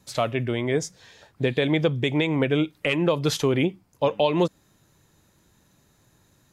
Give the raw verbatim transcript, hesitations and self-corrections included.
started doing is they tell me the beginning, middle, end of the story, or almost